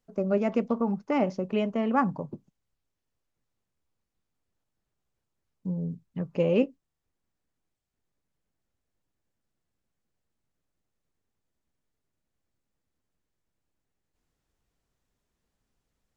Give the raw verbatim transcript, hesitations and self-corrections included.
Tengo ya tiempo con ustedes, soy cliente del banco. Mm, ok,